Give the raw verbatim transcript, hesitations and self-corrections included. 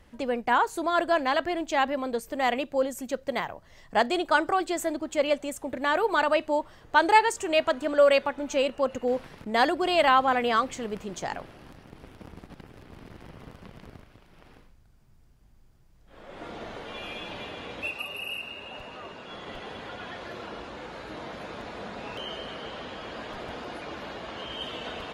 వెంట సుమారుగా నలభై నుంచి యాభై మంది వస్తున్నారని పోలీసులు చెప్తున్నారు. రద్దీని కంట్రోల్ చేసేందుకు చర్యలు తీసుకుంటున్నారు. మరోవైపు పంద్రాగస్టు నేపథ్యంలో రేపటి నుంచి ఎయిర్పోర్టుకు నలుగురే రావాలని ఆంక్షలు విధించారు.